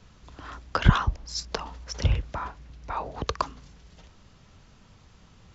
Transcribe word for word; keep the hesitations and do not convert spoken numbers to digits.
крал сто стрельба по уткам.